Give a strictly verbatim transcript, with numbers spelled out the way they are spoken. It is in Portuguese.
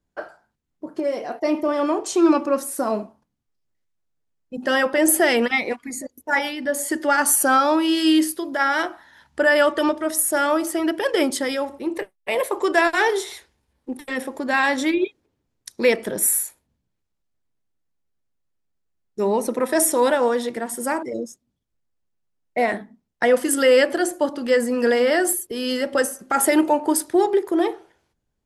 Porque até então eu não tinha uma profissão. Então eu pensei, né? Eu preciso sair dessa situação e estudar para eu ter uma profissão e ser independente. Aí eu entrei na faculdade, entrei na faculdade letras. Eu sou professora hoje, graças a Deus. É. Aí eu fiz letras, português e inglês, e depois passei no concurso público, né?